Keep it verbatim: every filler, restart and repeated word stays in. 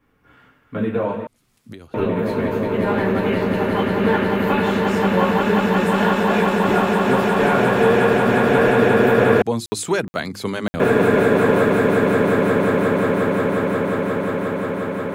Men idag... Vi har Bonds och Swedbank som är med.